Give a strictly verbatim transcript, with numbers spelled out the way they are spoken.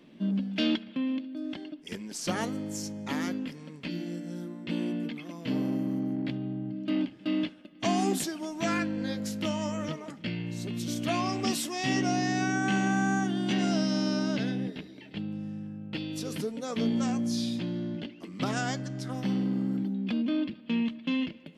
In the silence I can hear them making hard. Oh, she was right next door and I'm such a strong persuader. Just another notch on my guitar.